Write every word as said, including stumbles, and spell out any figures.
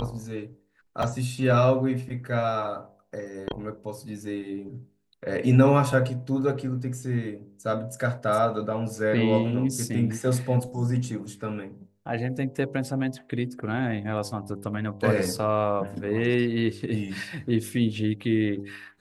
posso dizer, assistir algo e ficar, é, como é que eu posso dizer, é, e não achar que tudo aquilo tem que ser, sabe, descartado, dar um zero logo, não, Sim, porque tem que sim. ser os pontos positivos também. A gente tem que ter pensamento crítico, né, em relação a tudo. Também não pode É, só ver e, isso. e fingir que